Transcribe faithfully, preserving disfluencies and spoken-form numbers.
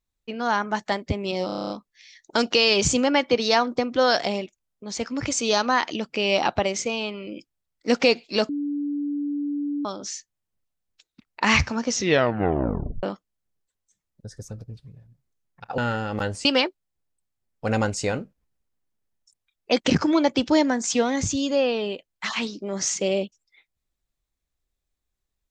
sí no dan bastante miedo. Aunque sí me metería a un templo, eh, no sé cómo es que se llama, los que aparecen, los que, los, ah, ¿cómo es que se Sí, amor. llama? Los que están pensando. Ah, Una mansión. Dime, Una mansión. el que es como una tipo de mansión así de, ay, no sé,